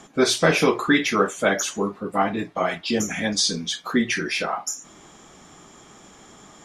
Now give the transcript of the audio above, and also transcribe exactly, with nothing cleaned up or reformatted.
The special creature effects were provided by Jim Henson's Creature Shop.